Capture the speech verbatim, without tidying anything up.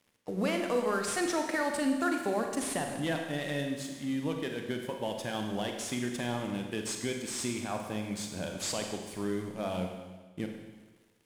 A win over Central Carrollton, thirty-four to seven. Yeah, and, and you look at a good football town like Cedartown, and it's good to see how things have cycled through. Uh, you know,